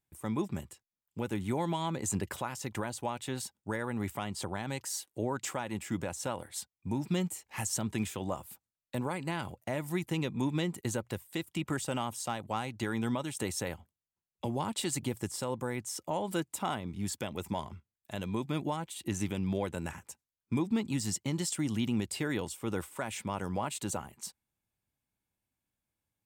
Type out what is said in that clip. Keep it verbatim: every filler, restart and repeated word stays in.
from movement. Whether your mom is into classic dress watches, rare and refined ceramics, or tried and true bestsellers, Movement has something she'll love. And right now, everything at Movement is up to fifty percent off site-wide during their Mother's Day sale. A watch is a gift that celebrates all the time you spent with mom. And a Movement watch is even more than that. Movement uses industry-leading materials for their fresh, modern watch designs.